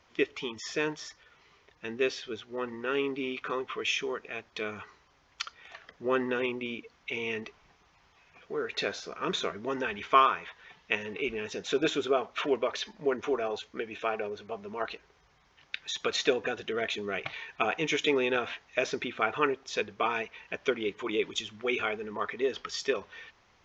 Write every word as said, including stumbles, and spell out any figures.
fifteen cents, and this was one ninety, calling for a short at uh, one ninety and where are Tesla? I'm sorry, one ninety-five and eighty-nine cents. So this was about four bucks, more than four dollars, maybe five dollars above the market, but still got the direction right. Uh, interestingly enough, S and P five hundred said to buy at thirty-eight forty-eight, which is way higher than the market is, but still